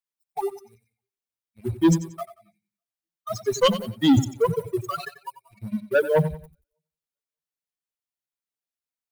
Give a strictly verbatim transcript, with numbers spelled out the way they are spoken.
and the paste it. As a result of this,